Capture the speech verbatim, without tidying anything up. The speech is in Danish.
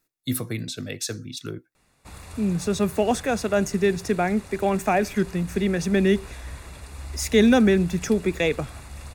i forbindelse med eksempelvis løb. Mm, så som forsker, så er der en tendens til, at mange begår en fejlslutning, fordi man simpelthen ikke skelner mellem de to begreber.